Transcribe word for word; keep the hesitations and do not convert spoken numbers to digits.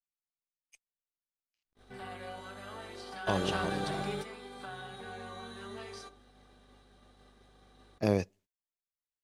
Allah Allah. Evet.